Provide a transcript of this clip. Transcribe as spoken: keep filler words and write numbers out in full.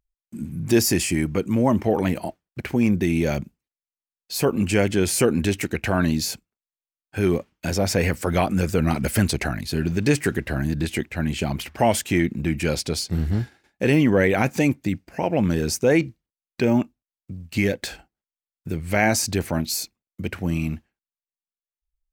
this issue, but more importantly, between the uh, certain judges, certain district attorneys who, as I say, have forgotten that they're not defense attorneys. They're the district attorney. The district attorney's job is to prosecute and do justice. Mm-hmm. At any rate, I think the problem is they don't get the vast difference between